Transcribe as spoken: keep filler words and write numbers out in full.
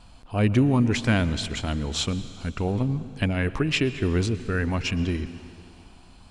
I do understand, Mister Samuelson, I told him, and I appreciate your visit very much indeed.